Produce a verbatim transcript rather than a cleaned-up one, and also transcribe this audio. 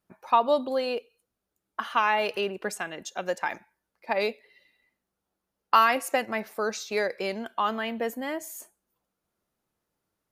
probably a high eighty percentage of the time. Okay. I spent my first year in online business